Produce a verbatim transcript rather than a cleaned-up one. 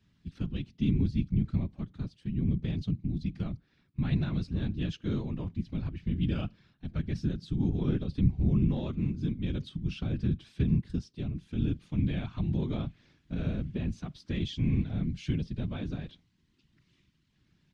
Die Fabrik D-Musik Newcomer Podcast für junge Bands und Musiker. Mein Name ist Lennart Jeschke und auch diesmal habe ich mir wieder ein paar Gäste dazugeholt. Aus dem hohen Norden sind mir dazu geschaltet Finn, Christian und Philipp von der Hamburger äh, Band Substation. Ähm, schön, dass ihr dabei seid.